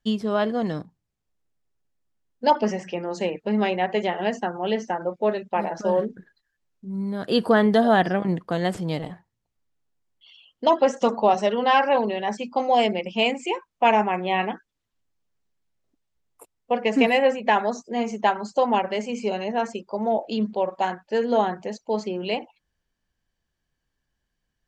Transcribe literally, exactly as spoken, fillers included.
¿Hizo algo? No. No, pues es que no sé, pues imagínate, ya nos están molestando por el Por- parasol. No. ¿Y cuándo se va a reunir con la señora? No, pues tocó hacer una reunión así como de emergencia para mañana, porque es que necesitamos, necesitamos tomar decisiones así como importantes lo antes posible.